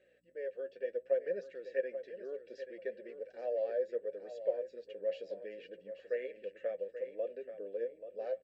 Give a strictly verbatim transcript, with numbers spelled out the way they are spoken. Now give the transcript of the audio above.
You may have heard today the Prime Minister is heading to Europe this weekend to meet with allies over the responses to Russia's invasion of Ukraine. He'll travel to London, Berlin, Latvia,